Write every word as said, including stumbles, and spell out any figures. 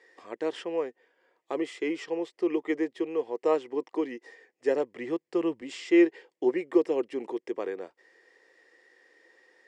হাঁটার সময় আমি সেই সমস্ত লোকেদের জন্য হতাশ বোধ করি যারা বৃহত্তর বিশ্বের অভিজ্ঞতা অর্জন করতে পারে না।